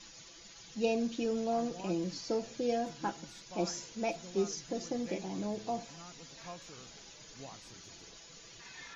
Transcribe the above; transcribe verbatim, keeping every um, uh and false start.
Yan Pyeong and Sophia Hak has met this person that I know of.